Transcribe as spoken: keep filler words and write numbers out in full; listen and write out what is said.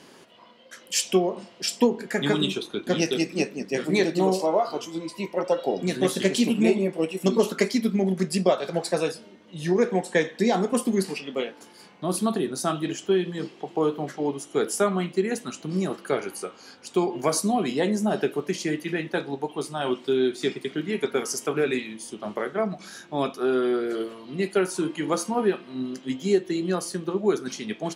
Что? Что? Как, как, ничего сказать. Как, нет, нет, нет, нет. Я нет, эти но... вот слова хочу занести в протокол. Нет, просто какие тут могут, против ну, просто какие тут могут быть дебаты? Это мог сказать Юра, это мог сказать ты, а мы просто выслушали бы это. Ну вот смотри, на самом деле, что я имею по, по этому поводу сказать. Самое интересное, что мне вот кажется, что в основе, я не знаю, так вот я тебя не так глубоко знаю вот, э, всех этих людей, которые составляли всю там программу, вот, э, мне кажется, в основе э, идея это имела совсем другое значение, потому что